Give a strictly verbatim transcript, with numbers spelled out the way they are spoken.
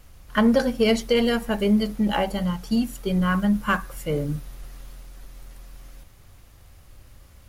Andere Hersteller verwendeten alternativ den Namen Parkfilm.